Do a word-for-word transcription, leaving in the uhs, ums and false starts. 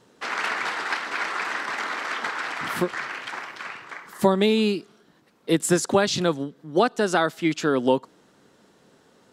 For, for me, it's this question of what does our future look like?